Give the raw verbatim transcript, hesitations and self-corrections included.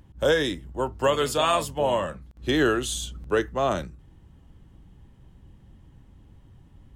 Hey, we're Brothers Osborne. Here's Break Mine.